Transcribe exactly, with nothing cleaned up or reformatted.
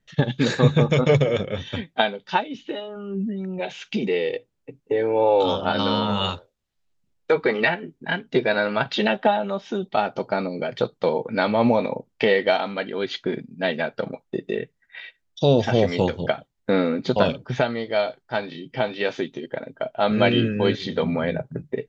あの、あの海鮮が好きで、でも、あの、あ特になん、なんていうかな、街中のスーパーとかのがちょっと生もの系があんまり美味しくないなと思ってて、ほうほう刺身ほうほとか、うん、ちょっう。とあの、はい。臭みが感じ、感じやすいというかなんか、あんうまり美味しいと思えーん。なくて。